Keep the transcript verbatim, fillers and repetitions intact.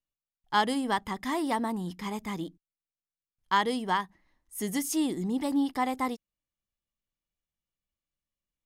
あるいは高い山に行かれたり、あるいは涼しい海辺に行かれたり、